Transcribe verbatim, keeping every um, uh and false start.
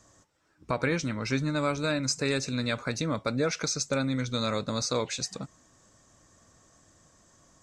По-прежнему жизненно важна и настоятельно необходима поддержка со стороны международного сообщества.